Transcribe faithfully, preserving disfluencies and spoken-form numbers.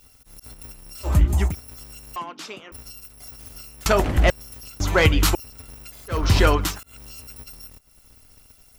You all chanting. So, ready for show show.